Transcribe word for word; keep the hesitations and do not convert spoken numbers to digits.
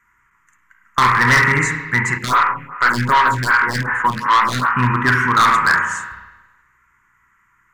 Al primer pis principal presenta una esgrafiat de fons rosa i motius florals verds.